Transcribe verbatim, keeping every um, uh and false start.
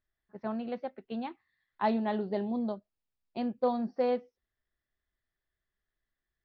que sea una iglesia pequeña, hay una luz del mundo. Entonces,